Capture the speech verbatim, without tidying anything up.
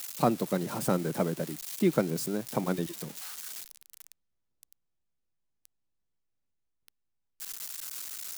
パンとかに挟んで食べたりっていう感じですね、玉ねぎと。